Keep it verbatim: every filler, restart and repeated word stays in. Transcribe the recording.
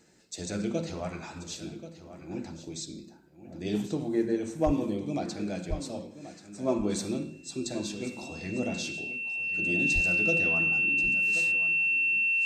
제자들과 대화를 나누시는 내용을 담고 있습니다. 내일부터 보게 될 후반부 내용도 마찬가지여서 후반부에서는 성찬식을 거행을 하시고 그 뒤에는 제자들과 대화를 나누는